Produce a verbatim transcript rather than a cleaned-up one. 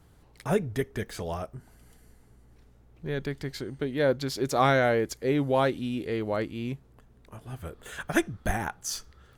I like Dick Dicks a lot. Yeah, Dick Dicks. But yeah, just it's I I. It's A Y E A Y E. I love it. I like Bats.